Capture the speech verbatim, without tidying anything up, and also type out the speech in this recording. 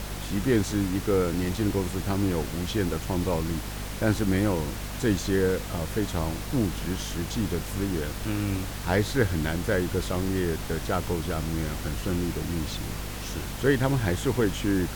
即便是一个年轻的公司，他们有无限的创造力，但是没有这些呃非常物质实际的资源，嗯，还是很难在一个商业的架构下面很顺利的运行。是，所以他们还是会去